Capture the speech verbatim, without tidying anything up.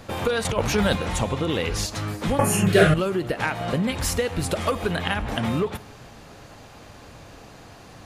First option at the top of the list. Once you downloaded the app, the next step is to open the app and look